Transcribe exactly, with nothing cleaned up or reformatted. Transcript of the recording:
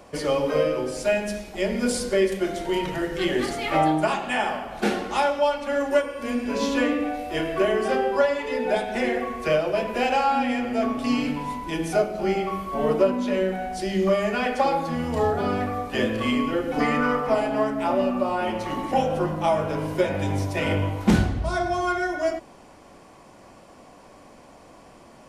Makes a little sense in the space between her ears. Not now. I want her whipped into shape. If there's a braid in that hair, tell it that I am the key. It's a plea for the chair. See, when I talk to her, I get either plea or plan or alibi. To quote from our defendant's tale.